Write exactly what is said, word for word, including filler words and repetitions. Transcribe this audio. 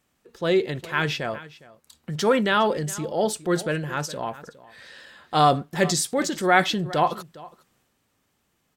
play, and cash out. Join now and see all sports betting has to offer. Um, head to sports interaction dot com.